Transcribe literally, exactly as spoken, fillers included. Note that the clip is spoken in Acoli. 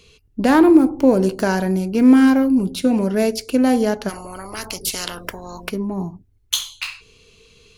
Dano mapol i kare-ni gimaro mucomo rec ki layata munu ma kicelo two ki moo.